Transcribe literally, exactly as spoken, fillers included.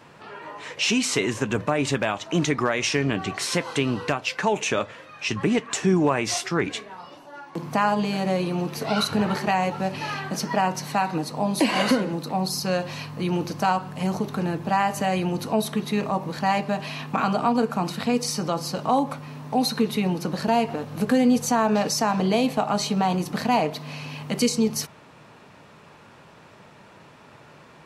She says the debate about integration and accepting Dutch culture should be a two-way street. De taal leren, je moet ons kunnen begrijpen. En ze praten vaak met ons. Je moet, ons, je moet de taal heel goed kunnen praten. Je moet onze cultuur ook begrijpen. Maar aan de andere kant vergeten ze dat ze ook onze cultuur moeten begrijpen. We kunnen niet samen, samen leven als je mij niet begrijpt. Het is niet...